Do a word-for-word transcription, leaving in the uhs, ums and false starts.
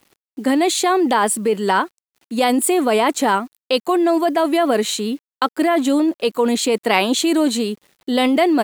घनश्यामदास बिर्ला यांचे वयाच्या एकोणनव्वदाव्या वर्षी अकरा जून एकोणीसशे त्र्याऐंशी रोजी लंडन